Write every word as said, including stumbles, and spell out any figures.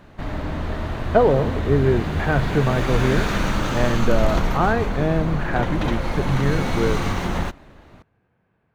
Hello, it is Pastor Michael here, and uh, I am happy to be sitting here with